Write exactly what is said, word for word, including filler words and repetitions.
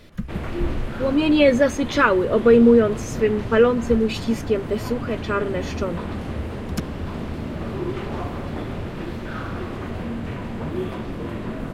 Płomienie zasyczały, obejmując swym palącym uściskiem te suche, czarne szczony.